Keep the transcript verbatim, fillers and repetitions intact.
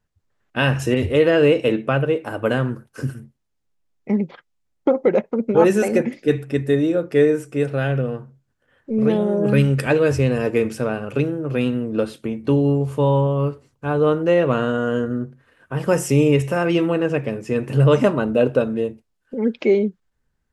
Ah, sí, era de el padre Abraham. Pero Por no eso es que, sé. que, que te digo que es que es raro. Ring, No. ring, algo así en la que empezaba. Ring, ring, los pitufos, ¿a dónde van? Algo así, estaba bien buena esa canción, te la voy a mandar también. Ok.